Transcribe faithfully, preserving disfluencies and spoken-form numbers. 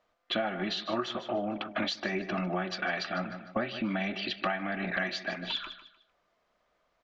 Jarvis also owned and stayed on White's Island, where he made his primary residence.